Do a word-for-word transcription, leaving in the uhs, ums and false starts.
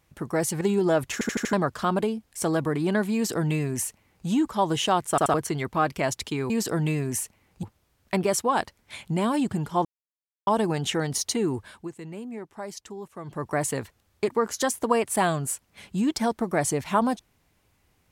Progressive, whether you love true crime or comedy, celebrity interviews or news, you call the shots on what's in your podcast queue. News or news. And guess what? Now you can call auto insurance too with the Name Your Price tool from Progressive. It works just the way it sounds. You tell Progressive how much